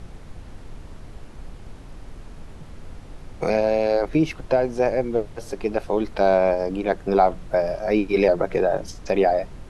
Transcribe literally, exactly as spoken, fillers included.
آه، مفيش، كنت قاعد زهقان بس كده، فقلت اجيلك نلعب آه، اي لعبة كده سريعة يعني.